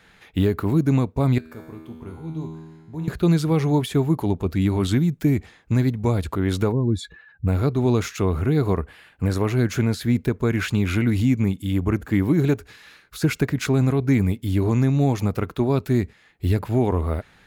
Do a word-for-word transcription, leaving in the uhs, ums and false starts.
як видима пам'ятка про ту пригоду, бо ніхто не зважувався виколупати його звідти, навіть батькові, здавалось, нагадувала, що Грегор, незважаючи на свій теперішній жалюгідний і бридкий вигляд, все ж таки член родини, і його не можна трактувати як ворога.